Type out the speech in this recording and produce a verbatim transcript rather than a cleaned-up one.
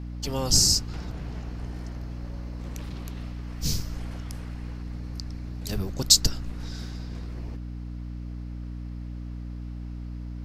いきます。やべ、怒っちゃった。